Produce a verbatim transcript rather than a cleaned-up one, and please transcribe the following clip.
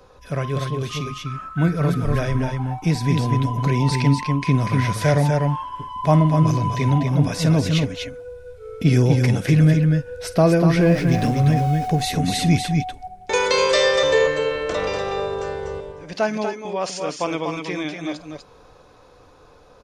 Радіослухачі, ми розмовляємо із відомим українським кінорежисером паном Валентином Васяновичем. Його кінофільми стали вже відомими по всьому світу. Вітаємо вас, пане Валентине.